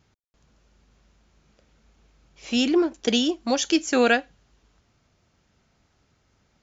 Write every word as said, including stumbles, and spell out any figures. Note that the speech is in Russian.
фильм три мушкетера